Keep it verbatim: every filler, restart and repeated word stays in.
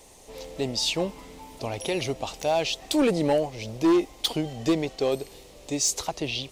L'émission dans laquelle je partage tous les dimanches des trucs, des méthodes, des stratégies